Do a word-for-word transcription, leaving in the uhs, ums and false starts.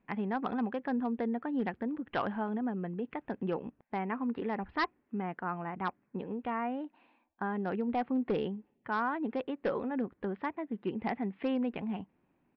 À, thì nó vẫn là một cái kênh thông tin, nó có nhiều đặc tính vượt trội hơn nếu mà mình biết cách tận dụng. Và nó không chỉ là đọc sách mà còn là đọc những cái uh, nội dung đa phương tiện. Có những cái ý tưởng nó được từ sách nó được chuyển thể thành phim đi chẳng hạn.